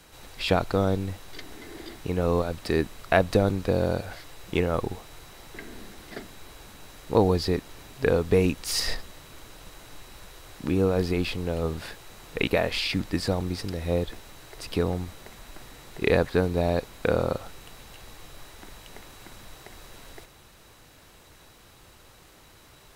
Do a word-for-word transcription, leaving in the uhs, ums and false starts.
shotgun. You know, I've did I've done the, you know, what was it? The Bates realization of that you gotta shoot the zombies in the head to kill them. Yeah, I've done that. Uh,